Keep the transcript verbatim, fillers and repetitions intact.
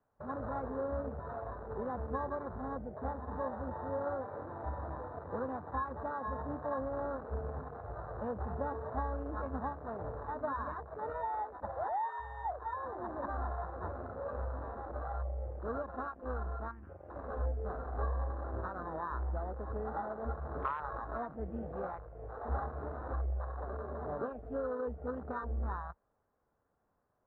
Not a bad year. We got twelve hundred pounds of testicles this year. We're going to have five thousand people here. And it's the best party in Huntley ever. Yes, it is. We're real popular in China. I don't know why. Delicacy, maybe? I don't know. Aphrodisiac. Last year we raised three thousand dollars.